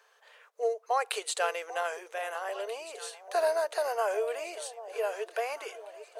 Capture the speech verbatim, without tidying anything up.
Well, my kids don't even know who Van Halen is. They don't know, don't know who it is, you know, who the band is.